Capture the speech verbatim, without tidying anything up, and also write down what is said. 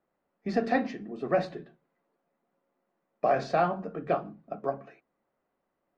His attention was arrested by a sound that began abruptly.